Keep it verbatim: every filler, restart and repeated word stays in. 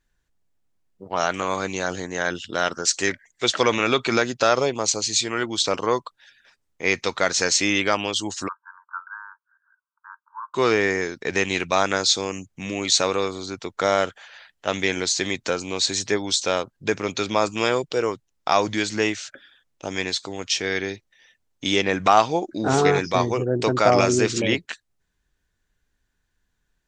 Ah, no, genial, genial. La verdad es que, pues por lo menos lo que es la guitarra y más así si uno le gusta el rock, eh, tocarse así, digamos, uf, de, de Nirvana son muy sabrosos de tocar. También los temitas, no sé si te gusta, de pronto es más nuevo, pero Audioslave también es como chévere. Y en el bajo, uff, en Ah, el sí, bajo, se lo he tocar intentado las de Audioslave. Flick,